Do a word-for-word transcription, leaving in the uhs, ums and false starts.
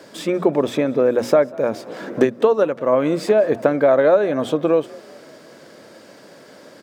cinco por ciento de las actas de toda la provincia están cargadas y nosotros